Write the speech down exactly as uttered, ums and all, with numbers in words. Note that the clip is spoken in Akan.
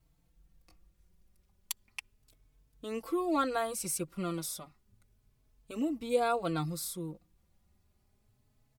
Nkuruwa nan sisi pono no so. Emu biara wɔ n'ahosuo.